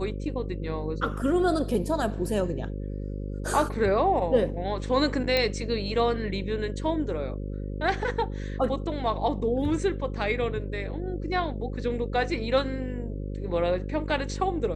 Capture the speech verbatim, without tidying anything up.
거의 티거든요. 아, 그래서 그러면은 괜찮아요. 보세요, 그냥. 아, 그래요? 네. 어, 저는 근데 지금 이런 리뷰는 처음 들어요. 아, 보통 막 어, 너무 슬퍼 다 이러는데 음, 그냥 뭐 그 정도까지 이런 뭐라 그러지 평가는 처음 들어요.